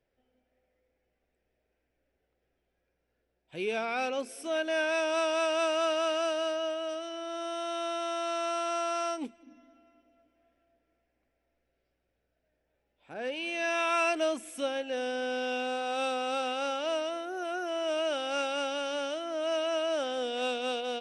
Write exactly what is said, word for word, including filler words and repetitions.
حي على الصلاة حي على الصلاة